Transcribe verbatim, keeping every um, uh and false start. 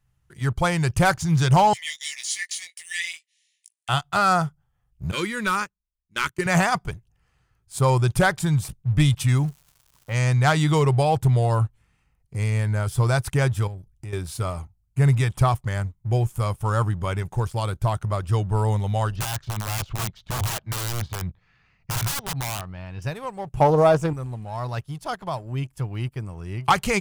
You're playing the Texans at home. You go to six and three. Uh-uh. No, you're not. Not going to happen. So the Texans beat you, and now you go to Baltimore, and uh, so that schedule is uh, going to get tough, man, both uh, for everybody. Of course, a lot of talk about Joe Burrow and Lamar Jackson last week's two hot news, and Lamar, man. Is anyone more polarizing than Lamar? Like, you talk about week to week in the league. I can't